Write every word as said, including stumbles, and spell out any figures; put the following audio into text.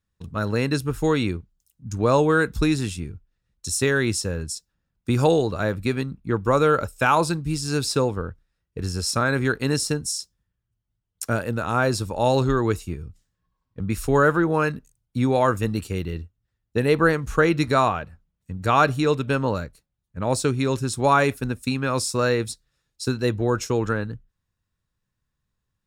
My land is before you. Dwell where it pleases you. To Sarah he says, Behold, I have given your brother a thousand pieces of silver. It is a sign of your innocence uh, in the eyes of all who are with you. And before everyone, you are vindicated. Then Abraham prayed to God, and God healed Abimelech, and also healed his wife and the female slaves, so that they bore children.